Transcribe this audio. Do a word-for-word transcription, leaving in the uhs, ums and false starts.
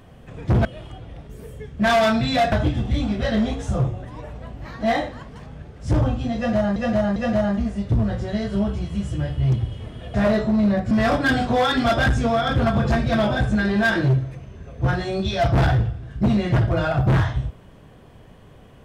Nawaambia hata vitu vingi vile mixo. Eh? Sio wengine ganda ganda ganda ndizi tu na telezo what is this my friend? Tarehe kumi na tisa tumeona mikoani mabasi wa watu wanapochangia mabasi nane nane wanaingia pale. Mimi naenda kulala pale.